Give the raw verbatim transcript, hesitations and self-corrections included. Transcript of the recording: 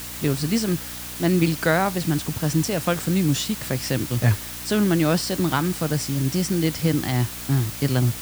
oplevelse. Ligesom man ville gøre, hvis man skulle præsentere folk for ny musik, for eksempel. Ja. Så vil man jo også sætte en ramme for det og sige, at det er sådan lidt hen af uh, et eller andet